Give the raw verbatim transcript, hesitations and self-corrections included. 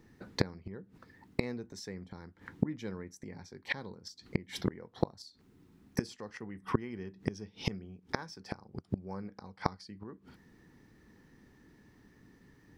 down here, and at the same time regenerates the acid catalyst, H three O plus. This structure we've created is a hemiacetal with one alkoxy group